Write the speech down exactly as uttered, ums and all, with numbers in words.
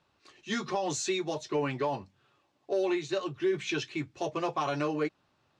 You can't see what's going on. All these little groups just keep popping up out of nowhere.